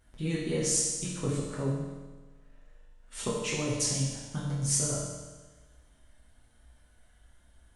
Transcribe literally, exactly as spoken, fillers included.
dubious, equivocal, fluctuating and uncertain.